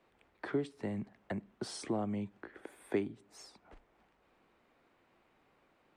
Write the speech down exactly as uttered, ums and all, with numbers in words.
Christian and Islamic faiths.